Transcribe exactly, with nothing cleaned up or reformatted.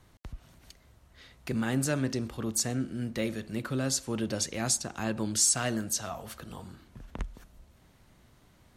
Gemeinsam mit dem Produzenten David Nicholas wurde das erste Album "Silencer" aufgenommen.